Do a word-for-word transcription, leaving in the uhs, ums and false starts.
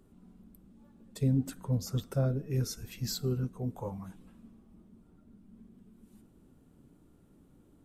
Tente consertar essa fissura com cola.